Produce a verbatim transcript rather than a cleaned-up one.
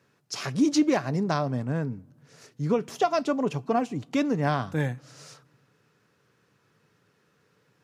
자기 집이 아닌 다음에는 이걸 투자 관점으로 접근할 수 있겠느냐. 네.